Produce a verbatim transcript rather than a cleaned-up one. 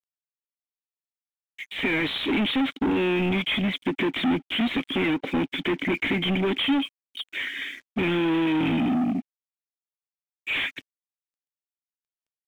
C'est une chose qu'on utilise peut-être le plus. Après, il y a quoi? Peut-être les clés d'une voiture. Euh...